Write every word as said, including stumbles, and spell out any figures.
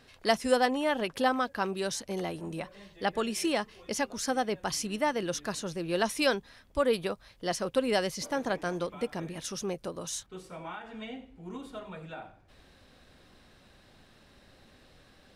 La ciudadanía reclama cambios en la India. La policía es acusada de pasividad en los casos de violación. Por ello, las autoridades están tratando de cambiar sus métodos.